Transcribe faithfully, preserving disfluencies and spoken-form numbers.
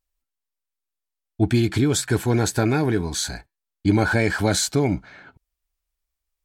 У перекрестков он останавливался и, махая хвостом,